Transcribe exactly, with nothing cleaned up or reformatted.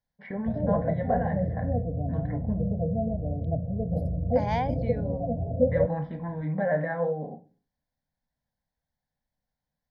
Filme em que não havia baralho, sabe? No truco. Sério? Eu consigo embaralhar o